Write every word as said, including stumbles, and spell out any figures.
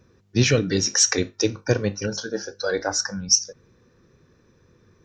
Visual Basic Scripting permette inoltre di effettuare task amministrativi.